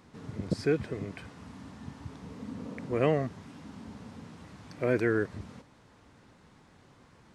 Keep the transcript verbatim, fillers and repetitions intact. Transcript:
and sit and, well, either